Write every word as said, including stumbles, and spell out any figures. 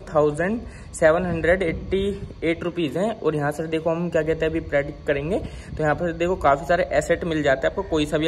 Thousand seven hundred eighty eight rupees हैं। और यहाँ से देखो हम क्या कहते हैं अभी प्रेडिक्ट करेंगे, तो यहाँ पर देखो काफ़ी सारे एसेट मिल जाते हैं आपको, कोई सा भी